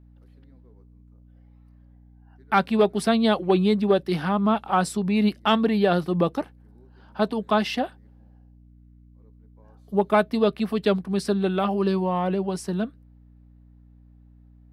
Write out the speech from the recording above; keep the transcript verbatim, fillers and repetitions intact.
akiwakusanya wenyeji wa Tihama asubiri amri ya Hazrat Bakr. Hazrat Ukasha wakati wa kifo cha Mtume sallallahu alaihi wa alihi wasallam